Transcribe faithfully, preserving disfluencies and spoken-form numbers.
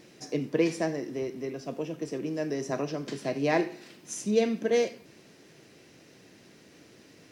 Empresas, de, de, de los apoyos que se brindan de desarrollo empresarial, siempre